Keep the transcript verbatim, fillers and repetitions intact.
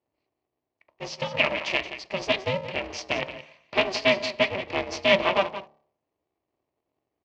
There's still going to be treasuries because they need Penn State. Penn State's bigger than Penn State. How about